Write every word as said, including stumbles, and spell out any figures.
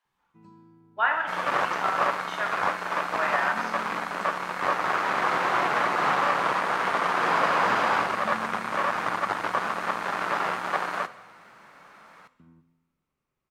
Why would he be talking to Shepard? The boy asked.